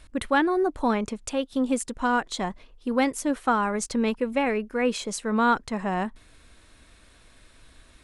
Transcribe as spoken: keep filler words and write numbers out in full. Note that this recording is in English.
But when on the point of taking his departure, he went so far as to make a very gracious remark to her.